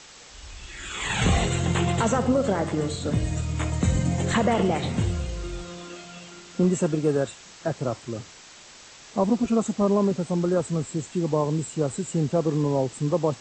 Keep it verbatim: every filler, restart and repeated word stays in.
Azadlıq Radiosu. Xəbərlər. İndi isə bir qədər ətraflı. Avropa Şurası Parlament Assambleyasının seçki bağlı missiyası sentyabrın on altısında